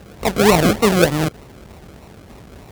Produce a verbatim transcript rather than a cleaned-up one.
แต่ตัวอย่างนี้ตัวอย่าง